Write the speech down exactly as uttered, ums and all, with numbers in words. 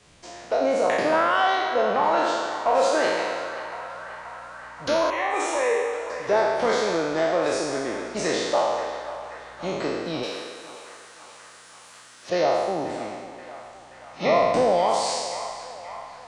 is apply the knowledge of a snake. Don't ever say, that person will never listen to me. He says, stop. You can eat it. They are food for you. Your boss